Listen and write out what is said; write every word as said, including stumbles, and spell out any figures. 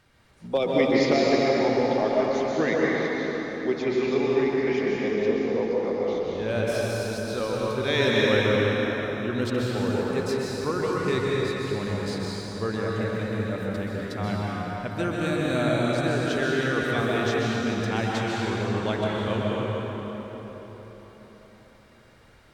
But we decided to come home to Tarpon Springs, which is a little vacation in the Gulf. Yes. So today, anyway, you're Mister Florida. It's Bertie Higgins joining us. Bertie, I can't thank you enough for taking the time. Have there been, uh, is there a charity or a foundation you've been tied to or would like to promote?